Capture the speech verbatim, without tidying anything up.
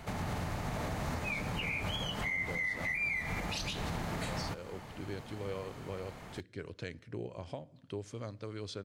Och du vet ju vad jag, vad jag tycker och tänker då. Aha, då förväntar vi oss en